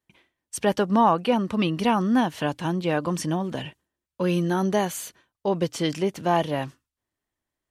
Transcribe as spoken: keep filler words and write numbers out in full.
sprätt upp magen på min granne för att han ljög om sin ålder. Och innan dess, och betydligt värre,